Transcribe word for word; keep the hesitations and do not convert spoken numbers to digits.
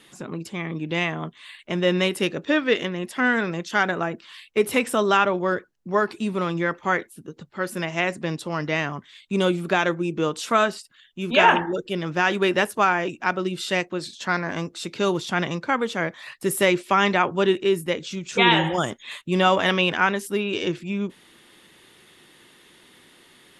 constantly tearing you down. And then they take a pivot and they turn and they try to, like, it takes a lot of work work even on your part, the, the person that has been torn down. You know, you've got to rebuild trust. You've yeah. got to look and evaluate. That's why I believe Shaq was trying to, and Shaquille was trying to encourage her to say, find out what it is that you truly yes. want. You know, and I mean, honestly, if you